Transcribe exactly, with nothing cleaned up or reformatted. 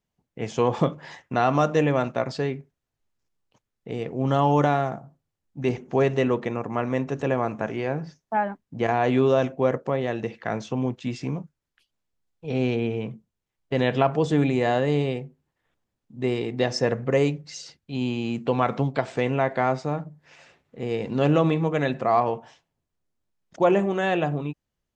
Eso, nada más de levantarse eh, una hora después de lo que normalmente te levantarías, Claro. ya ayuda al cuerpo y al descanso muchísimo. Eh, tener la posibilidad de, de, de hacer breaks y tomarte un café en la casa, eh, no es lo mismo que en el trabajo. ¿Cuál es una de las únicas